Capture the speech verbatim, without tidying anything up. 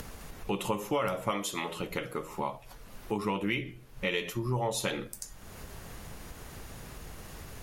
Autrefois, la femme se montrait quelquefois. Aujourd'hui, elle est toujours en scène.